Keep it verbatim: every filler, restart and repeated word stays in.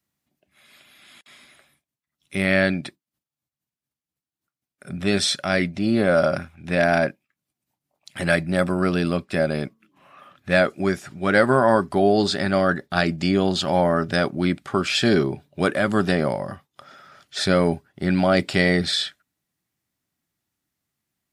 And this idea that, and I'd never really looked at it, that with whatever our goals and our ideals are that we pursue, whatever they are. So in my case,